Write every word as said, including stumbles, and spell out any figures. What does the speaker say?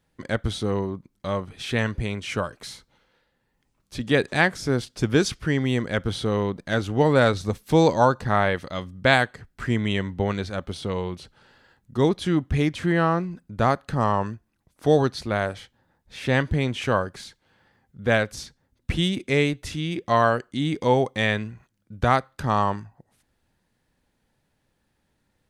episode of Champagne Sharks. To get access to this premium episode, as well as the full archive of back premium bonus episodes, go to patreon.com forward slash Champagne Sharks. That's P-A-T-R-E-O-N dot com